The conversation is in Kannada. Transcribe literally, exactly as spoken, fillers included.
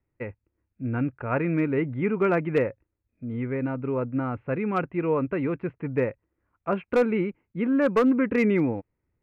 ನನ್ನ ಕಾರಿನ ಮೇಲೆ ಗೀರುಗಳಾಗಿದೆ. ನೀವೇನಾದ್ರೂ ಅದನ್ನ ಸರಿ ಮಾಡ್ತೀರೋ ಅಂತ ಯೋಚಿಸ್ತಿದ್ದೆ. ಅಷ್ಟ್ರಲ್ಲಿ ಇಲ್ಲೇ ಬಂದ್ಬಿಟ್ರಿ ನೀವು.